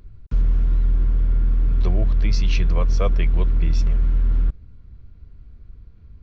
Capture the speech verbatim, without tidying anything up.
две тысячи двадцатый год песни.